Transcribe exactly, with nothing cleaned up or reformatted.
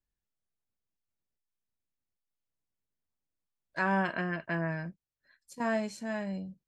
อ่าอ่าอ่าใช่ใช่